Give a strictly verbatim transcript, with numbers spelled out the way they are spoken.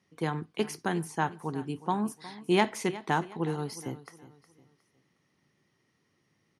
les termes expensa pour les dépenses et accepta pour les recettes.